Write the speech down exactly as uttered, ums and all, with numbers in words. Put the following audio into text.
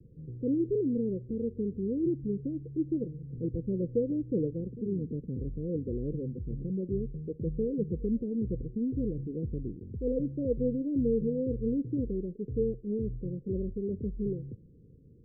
Comienza el nombre de carros veintiuno piezas y sobrados. El pasado jueves, el hogar clínica San Rafael de la Orden de San Juan de Dios festejó los setenta años de presencia en la ciudad de Villa. El obispo de Pudira, Monseñor Luis Integra, asistió a esta la celebración de esta semana.